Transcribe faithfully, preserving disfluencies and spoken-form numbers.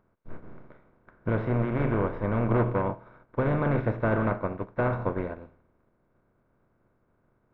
Los individuos en un grupo pueden manifestar una conducta jovial.